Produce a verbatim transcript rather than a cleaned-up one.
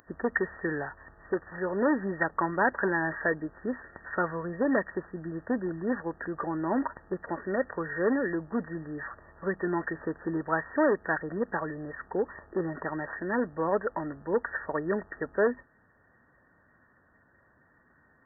C'était que cela. Cette journée vise à combattre l'analphabétisme, favoriser l'accessibilité des livres au plus grand nombre et transmettre aux jeunes le goût du livre. Retenons que cette célébration est parrainée par l'UNESCO et l'International Board on Books for Young People